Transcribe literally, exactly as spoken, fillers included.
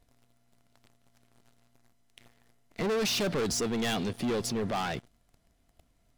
And there were shepherds living out in the fields nearby,